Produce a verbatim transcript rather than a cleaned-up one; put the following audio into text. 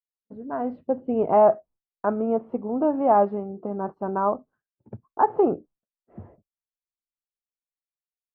Demais, tipo assim, é a minha segunda viagem internacional. Assim,